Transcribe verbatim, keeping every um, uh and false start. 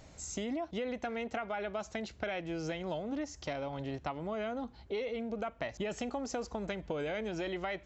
Cília. E ele também trabalha bastante prédios em Londres, que era onde ele estava morando, e em Budapeste. E assim como seus contemporâneos, ele vai